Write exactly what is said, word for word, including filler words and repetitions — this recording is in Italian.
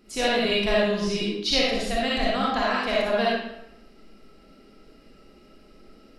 L'azione dei Carusi ci è tristemente nota anche attraverso